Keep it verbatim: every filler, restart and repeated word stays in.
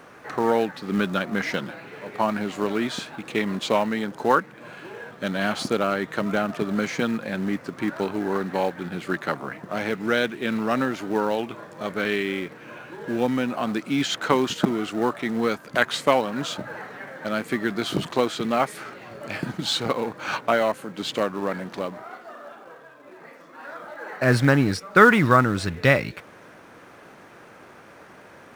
paroled to the Midnight Mission. Upon his release, he came and saw me in court and asked that I come down to the mission and meet the people who were involved in his recovery. I had read in Runner's World of a woman on the East Coast who was working with ex-felons, and I figured this was close enough, and so I offered to start a running club. As many as thirty runners a day